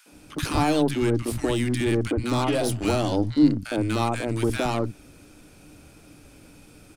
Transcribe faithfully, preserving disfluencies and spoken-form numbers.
Kyle do it before you did it, but not as well, and not and without